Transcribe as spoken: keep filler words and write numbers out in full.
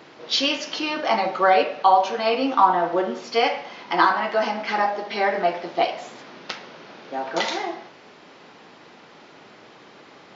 cheese cube and a grape alternating on a wooden stick, and I'm going to go ahead and cut up the pear to make the face. Y'all go ahead.